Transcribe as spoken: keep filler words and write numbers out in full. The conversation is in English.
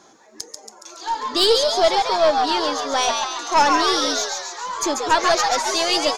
These critical reviews led Carnegie to publish a series of